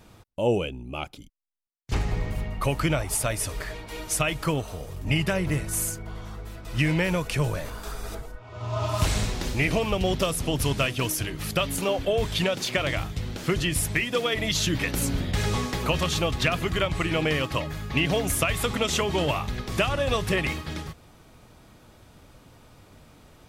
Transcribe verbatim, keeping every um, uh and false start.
オーエン・マキ。国内最速最高峰に大レース、夢の共演。日本のモータースポーツを代表するふたつの大きな力が富士スピードウェイに集結。今年のジャフグランプリの名誉と日本最速の称号は誰の手に？